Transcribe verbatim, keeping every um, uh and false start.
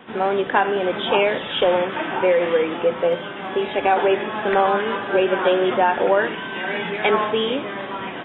Simone, you caught me in a chair, chilling. Very rare you get this. Please check out Raven Simone, raven daily dot org. M C